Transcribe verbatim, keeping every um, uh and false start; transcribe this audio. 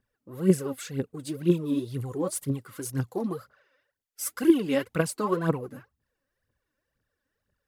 вызвавшее удивление его родственников и знакомых, скрыли от простого народа.